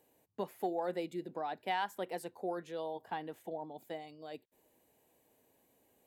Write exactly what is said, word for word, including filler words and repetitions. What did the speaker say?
before they do the broadcast, like as a cordial kind of formal thing. Like,